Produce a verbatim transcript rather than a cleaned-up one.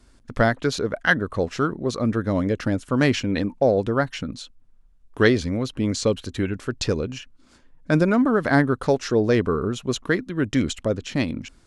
The practice of agriculture was undergoing a transformation in all directions. Grazing was being substituted for tillage, and the number of agricultural laborers was greatly reduced by the change.